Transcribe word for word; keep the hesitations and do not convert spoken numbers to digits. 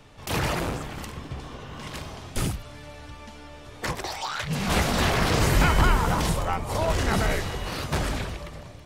That's what I'm talking about!